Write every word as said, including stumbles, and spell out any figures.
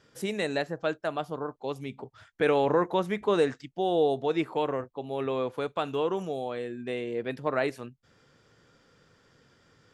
cine le hace falta más horror cósmico, pero horror cósmico del tipo body horror, como lo fue Pandorum o el de Event Horizon.